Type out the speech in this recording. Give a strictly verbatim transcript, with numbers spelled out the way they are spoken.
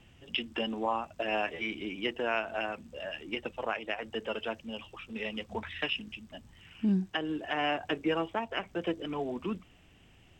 جدا ويتفرع إلى عدة درجات من الخشونة إلى أن يكون خشن جدا. الدراسات أثبتت أنه وجود